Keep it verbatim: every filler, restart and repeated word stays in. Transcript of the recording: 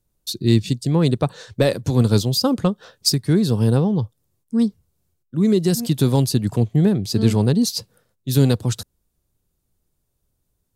Et effectivement, il n'est pas... Bah, pour une raison simple, hein, c'est qu'eux, ils n'ont rien à vendre. Oui. Louis Média, ce oui. qu'ils te vendent, c'est du contenu même. C'est mmh. des journalistes. Ils ont une approche très